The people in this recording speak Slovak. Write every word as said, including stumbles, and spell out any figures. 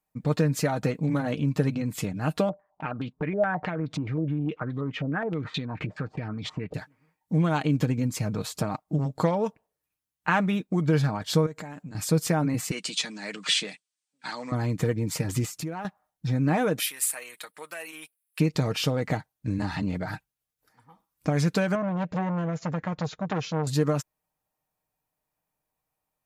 potenciál tej umelej inteligencie na to, aby prilákali tých ľudí, aby boli čo najdlhšie na tých sociálnych sieťach. Umelá inteligencia dostala úkol, aby udržala človeka na sociálnej sieti čo najdlhšie. A umelá inteligencia zistila, že najlepšie sa jej to podarí, keď toho človeka nahnevá. Takže to je veľmi nepríjemné vlastne takáto skutočnosť, že vlastne